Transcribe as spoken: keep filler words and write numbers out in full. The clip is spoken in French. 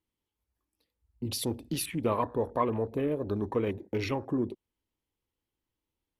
Ils sont issus d'un rapport parlementaire de nos collègues Jean-Claude